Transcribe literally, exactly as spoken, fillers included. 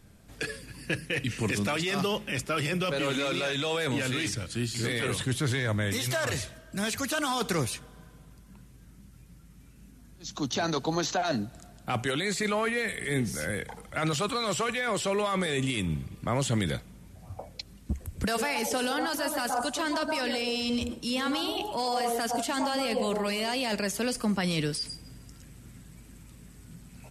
¿Y por está oyendo, ah. está oyendo a pero lo, lo, lo vemos, y a Luisa. Sí, sí, sí, sí, pero escúchase a Medellín. Mister, ¿nos escucha a nosotros? Escuchando, ¿cómo están? A Piolín sí lo oye. Eh, ¿A nosotros nos oye o solo a Medellín? Vamos a mirar. Profe, ¿solo nos está escuchando a Piolín y a mí o está escuchando a Diego Rueda y al resto de los compañeros?